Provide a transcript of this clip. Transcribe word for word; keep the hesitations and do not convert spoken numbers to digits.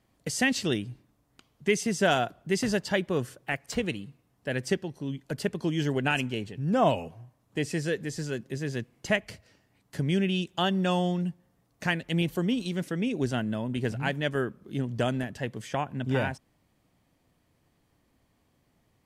essentially, this is a this is a type of activity that a typical a typical user would not engage in. No, this is a this is a this is a tech community unknown kind of. I mean, for me, even for me, it was unknown because mm-hmm. I've never you know done that type of shot in the yeah. past.